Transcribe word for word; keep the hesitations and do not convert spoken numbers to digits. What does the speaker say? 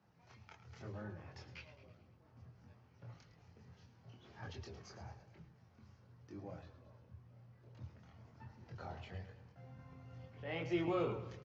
I learned that. How'd you do it, Scott? Do what? The card trick. Thanksy Woo.